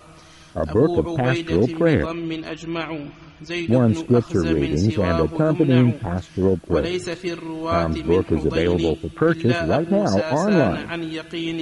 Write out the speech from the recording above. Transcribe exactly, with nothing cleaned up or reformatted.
A book of pastoral prayer. One scripture readings and accompanying pastoral prayer. Tom's book is available for purchase right now online.